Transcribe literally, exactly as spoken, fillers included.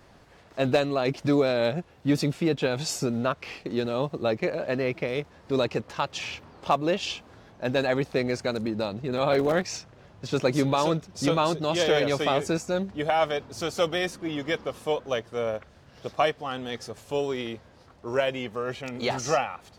and then like do a, using Fiatchev's N U C, you know, like N A K, do like a touch publish, and then everything is going to be done. You know how it works? It's just like you mount so, so, you mount so, Nostr yeah, yeah, in your so file you, system. You have it. So so basically you get the full, like the the pipeline makes a fully ready version yes. of draft.